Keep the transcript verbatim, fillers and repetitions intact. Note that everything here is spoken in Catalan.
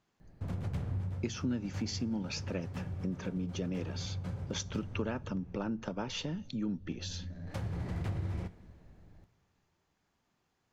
És un edifici molt estret, entre mitjaneres, estructurat en planta baixa i un pis.